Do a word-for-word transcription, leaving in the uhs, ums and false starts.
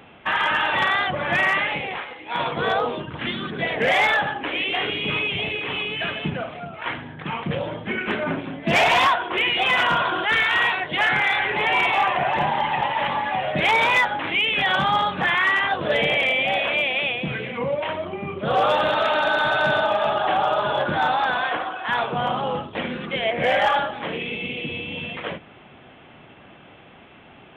I'm ready. I want you to help me. I want you to help me on my journey. Help me on my way. Oh, Lord, I want you to help me.